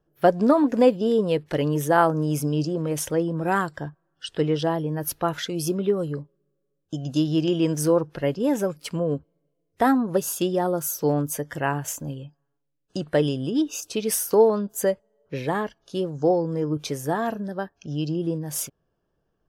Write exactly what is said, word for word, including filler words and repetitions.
в одно мгновение пронизал неизмеримые слои мрака, что лежали над спавшей землею. И где Ярилин взор прорезал тьму, там воссияло солнце красное, и полились через солнце жаркие волны лучезарного Ярилина света.